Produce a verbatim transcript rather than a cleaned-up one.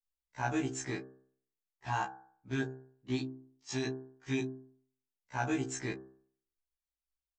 かぶりつく、か、ぶ、り、つ、く、かぶりつく。